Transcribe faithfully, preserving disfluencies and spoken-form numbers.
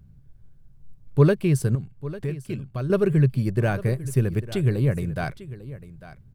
புலகேசனும் தெற்கில் பல்லவர்களுக்கு எதிராக சில வெற்றிகளை அடைந்தார்.